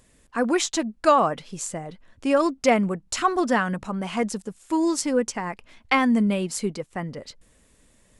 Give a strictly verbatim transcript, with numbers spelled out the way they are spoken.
"I wish to God," he said, "the old den would tumble down upon the heads of the fools who attack and the knaves who defend it."